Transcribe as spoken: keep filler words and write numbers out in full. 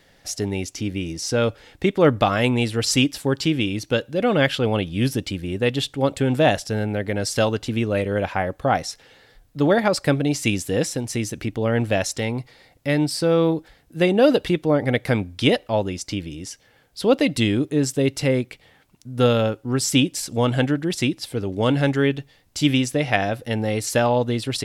in these T Vs. So people are buying these receipts for T Vs, but they don't actually want to use the T V. They just want to invest, and then they're going to sell the T V later at a higher price. The warehouse company sees this and sees that people are investing, and so they know that people aren't going to come get all these T Vs. So what they do is they take the receipts, one hundred receipts for the one hundred T Vs they have, and they sell these receipts